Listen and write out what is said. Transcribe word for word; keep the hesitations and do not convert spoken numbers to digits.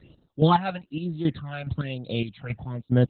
Will I have an easier time playing a Traquan Smith